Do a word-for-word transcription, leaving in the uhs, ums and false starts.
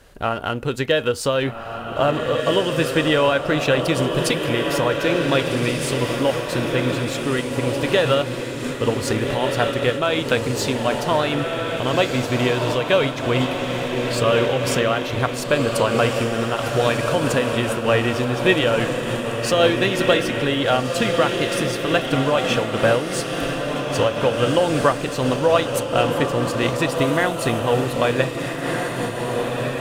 and, and put together. So um, a lot of this video, I appreciate, isn't particularly exciting, making these sort of blocks and things and screwing things together, but obviously the parts have to get made, they consume my time, and I make these videos as I go each week, so obviously I actually have to spend the time making them, and that's why the content is the way it is in this video. So these are basically um, two brackets. This is for left and right shoulder bells. So I've got the long brackets on the right, um, fit onto the existing mounting holes by left